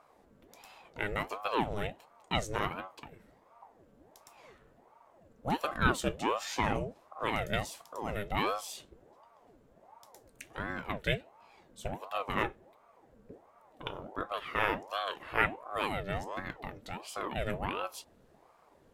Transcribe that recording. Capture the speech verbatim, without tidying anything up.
And not that the link is not open. We can also do show what it is for what it is. Uh, empty. So we can do that. Um, where we have the height what it is not empty. So either way it's